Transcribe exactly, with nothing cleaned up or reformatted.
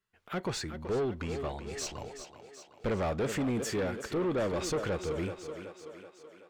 Ako si bol býval myslel. Prvá definícia, ktorú dáva Sokratovi,